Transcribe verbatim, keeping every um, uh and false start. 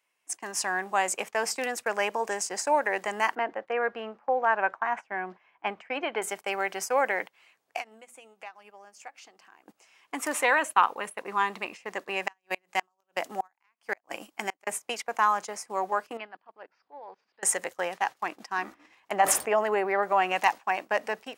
concern was if those students were labeled as disordered, then that meant that they were being pulled out of a classroom and treated as if they were disordered and missing valuable instruction time. And so Sarah's thought was that we wanted to make sure that we evaluated them a little bit more accurately, and that the speech pathologists who were working in the public schools specifically at that point in time, and that's the only way we were going at that point, but the